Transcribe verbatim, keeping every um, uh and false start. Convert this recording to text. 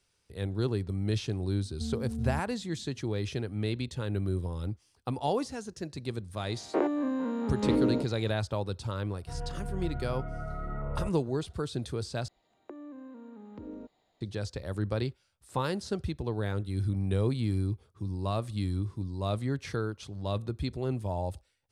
and really the mission loses. So if that is your situation, it may be time to move on. I'm always hesitant to give advice, particularly because I get asked all the time, like, it's time for me to go. I'm the worst person to assess. Suggest to everybody, find some people around you who know you, who love you, who love your church, love the people involved,